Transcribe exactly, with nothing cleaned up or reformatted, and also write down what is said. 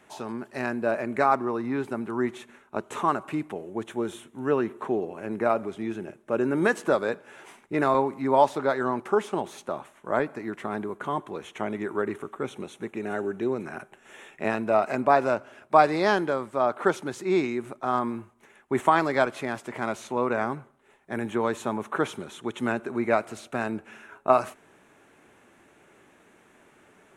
awesome, and uh, and God really used them to reach a ton of people, which was really cool, and God was using it. But in the midst of it, you know, you also got your own personal stuff, right, that you're trying to accomplish, trying to get ready for Christmas. Vicki and I were doing that. And uh, and by the by the end of uh, Christmas Eve, um, we finally got a chance to kind of slow down and enjoy some of Christmas, which meant that we got to spend uh,